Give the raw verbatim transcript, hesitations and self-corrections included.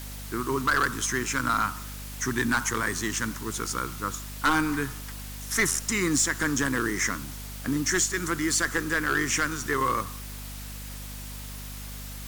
those by registration are through the naturalization process. Just, and fifteen second generation. And interesting for these second generations, they were